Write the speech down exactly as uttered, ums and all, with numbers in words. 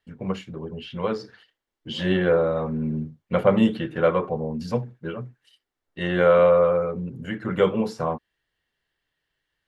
Du coup, moi, je suis d'origine chinoise. J'ai euh, ma famille qui était là-bas pendant dix ans déjà. Et euh, vu que le Gabon, c'est un